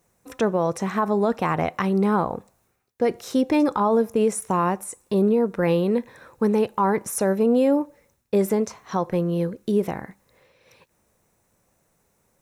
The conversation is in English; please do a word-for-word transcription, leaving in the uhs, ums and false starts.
comfortable to have a look at it, I know. But keeping all of these thoughts in your brain when they aren't serving you isn't helping you either.